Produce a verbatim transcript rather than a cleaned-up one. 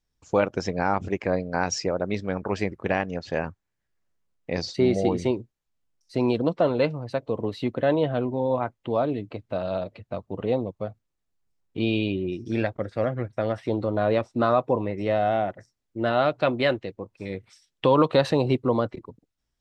fuertes en África, en Asia, ahora mismo en Rusia y Ucrania, o sea, es Sí, sí, muy... sí. Sin irnos tan lejos, exacto. Rusia y Ucrania es algo actual el que está, que está ocurriendo, pues. Y, y las personas no están haciendo nada, nada por mediar, nada cambiante, porque todo lo que hacen es diplomático.